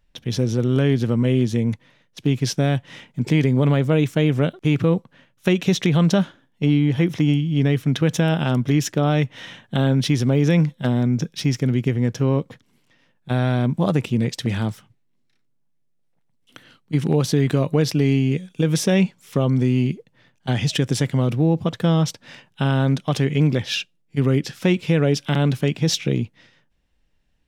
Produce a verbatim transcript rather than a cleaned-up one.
He says there are loads of amazing speakers there, including one of my very favourite people, Fake History Hunter, who hopefully you know from Twitter and Blue Sky, and she's amazing, and she's going to be giving a talk. Um, what other keynotes do we have? We've also got Wesley Livesey from the uh, History of the Second World War podcast, and Otto English, who wrote Fake Heroes and Fake History.